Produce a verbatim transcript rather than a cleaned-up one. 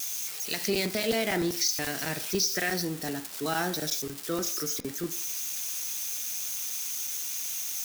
La clientela era mixta: artistes, intel·lectuals, escultors, prostitutes...